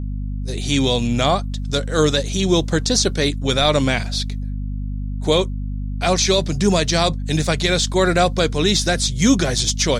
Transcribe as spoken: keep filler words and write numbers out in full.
that he will not, or that he will participate without a mask. Quote, I'll show up and do my job, and if I get escorted out by police, that's you guys' choice.